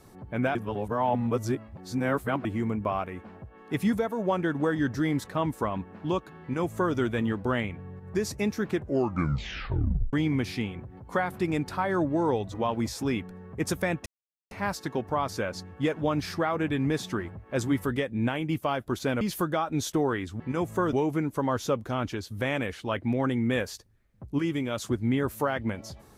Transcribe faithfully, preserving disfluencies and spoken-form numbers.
And that is never found in the human body. If you've ever wondered where your dreams come from, look no further than your brain. This intricate organ dream machine, crafting entire worlds while we sleep. It's a fantastical process, yet one shrouded in mystery, as we forget ninety-five percent of these forgotten stories, no further woven from our subconscious, vanish like morning mist, leaving us with mere fragments.